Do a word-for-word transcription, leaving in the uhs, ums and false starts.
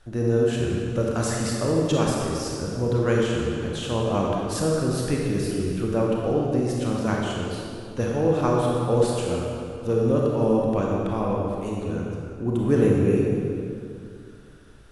The notion that as his own justice and moderation had shone out so conspicuously throughout all these transactions, the whole House of Austria, though not awed by the power of England, would willingly